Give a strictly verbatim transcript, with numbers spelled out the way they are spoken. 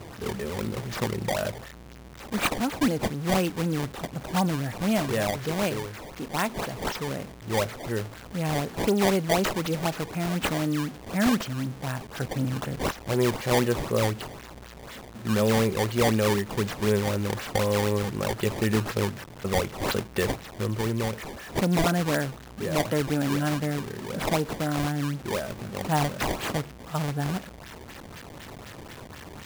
they're doing. They're coming back. It's tough when it's right in your, the palm of your hand yeah, all day. Sure. The access to it. Yeah, sure. Yeah. So what advice would you have for parents in parenting that for teenagers? I mean, kind of just like knowing, like, yeah, know your kid's doing on their phone, and like if they're just like, like, just like discipline pretty much. So monitor yeah. what they're doing, monitor yeah. the sites they're on, yeah, pets, like all of that.